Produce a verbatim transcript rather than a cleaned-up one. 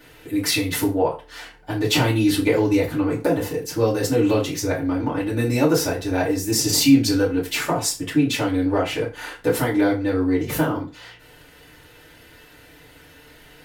in exchange for what? And the Chinese will get all the economic benefits. Well, there's no logic to that in my mind. And then the other side to that is this assumes a level of trust between China and Russia that frankly I've never really found.